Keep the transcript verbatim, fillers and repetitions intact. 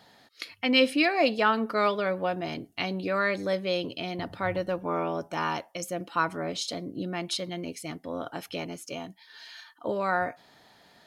And if you're a young girl or woman and you're living in a part of the world that is impoverished, and you mentioned an example, Afghanistan, or